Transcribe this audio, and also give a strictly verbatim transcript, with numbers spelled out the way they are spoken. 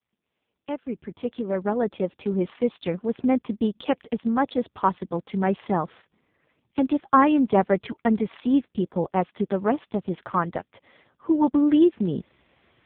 Every particular relative to his sister was meant to be kept as much as possible to myself, and if I endeavor to undeceive people as to the rest of his conduct, who will believe me?